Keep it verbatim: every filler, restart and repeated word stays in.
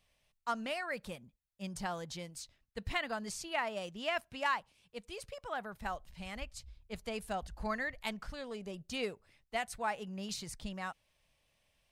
American intelligence, the Pentagon, the C I A, the F B I, if these people ever felt panicked, if they felt cornered, and clearly they do, that's why Ignatius came out.